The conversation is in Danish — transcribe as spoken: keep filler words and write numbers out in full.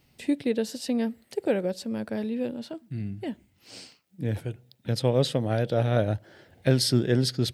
hyggeligt, og så tænker jeg, det kunne jeg da godt tænke mig at gøre alligevel, og så, mm. ja. Ja, fedt. Jeg tror også for mig, der har jeg altid elsket